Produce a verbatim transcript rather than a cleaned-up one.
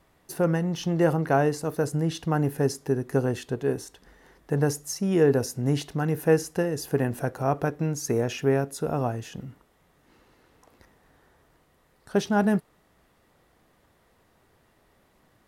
für Menschen, deren Geist auf das Nicht-Manifeste gerichtet ist. Denn das Ziel, das Nicht-Manifeste, ist für den Verkörperten sehr schwer zu erreichen. Krishna hat